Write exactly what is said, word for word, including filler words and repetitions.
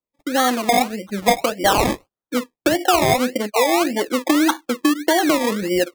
uma unidade de desapegar e separar entre doze e com, e com todos os dias.